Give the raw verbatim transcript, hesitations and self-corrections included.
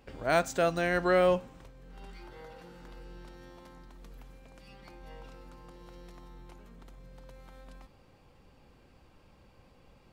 Rats down there, bro.